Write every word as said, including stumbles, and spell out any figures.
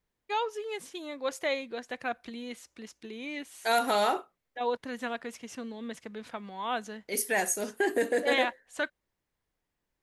Legalzinho, assim, eu gostei. Gosto daquela Please, Please, Please. Aham, Da outra, ela que eu esqueci o nome, mas que é bem famosa. Expresso. É, só